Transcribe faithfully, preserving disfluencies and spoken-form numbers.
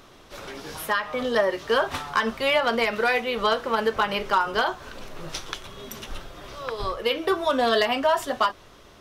சாட்டின்ல இருக்கு அண்ட் கீழே வந்து எம்ப்ராய்டரி ஒர்க் வந்து பண்ணிருக்காங்க. ரெண்டு மூணு லெஹங்காஸ்ல